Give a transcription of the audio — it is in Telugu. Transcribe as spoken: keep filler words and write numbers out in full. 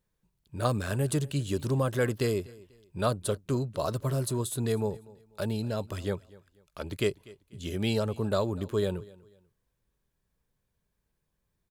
నా మేనేజర్కి ఎదురు మాట్లాడితే నా జట్టు బాధపడాల్సి వస్తుందేమో అని నా భయం, అందుకే ఏమీ అనకుండా ఉండిపోయాను.